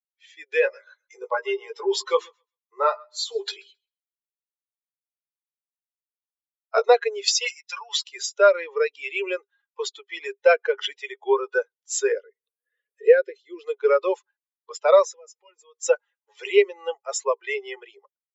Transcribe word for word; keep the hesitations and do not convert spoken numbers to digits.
в Фиденах и нападение этрусков на Сутрий. Однако не все этруски, старые враги римлян, поступили так, как жители города Церы. Ряд их южных городов постарался воспользоваться временным ослаблением Рима.